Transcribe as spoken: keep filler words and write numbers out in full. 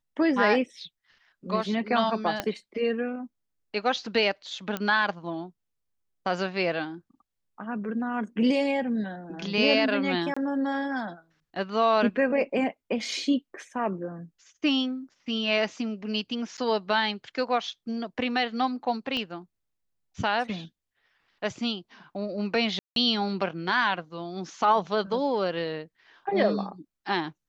Pois não é é? isso. Gosto Imagina de que é um rapaz, nome. tens de ter. Eu gosto de Betos, Bernardo, estás a ver? Ah, Bernardo, Guilherme. Guilherme, venha aqui Guilherme, à mamã. adoro. Tipo, é, é, é chique, sabe? Sim, sim, é assim bonitinho, soa bem, porque eu gosto de no- primeiro nome comprido, sabes? Sim. Assim, um, um Benjamin, um Bernardo, um Salvador, Olha um. lá. Ah.